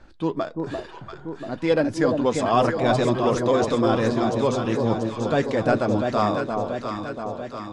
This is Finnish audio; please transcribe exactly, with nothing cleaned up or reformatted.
Tul, mä, mä tiedän, että siellä on tulossa arkea, siellä on tulossa toistomääriä, siellä on tulossa niinku kaikkea tätä, mutta